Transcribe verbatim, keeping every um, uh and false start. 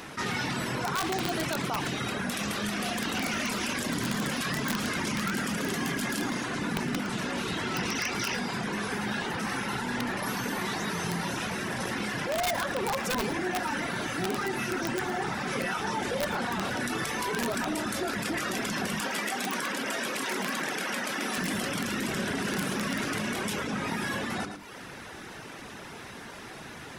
あ、もう出ちゃった。えー、あともうちょい。